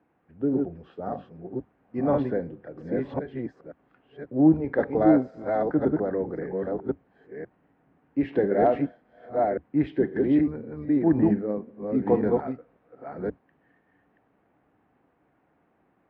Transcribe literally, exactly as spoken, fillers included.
de Samsung e não sendo taxista, única classe que declarou greve. Isto é grave, isto é crime, punível e condenável.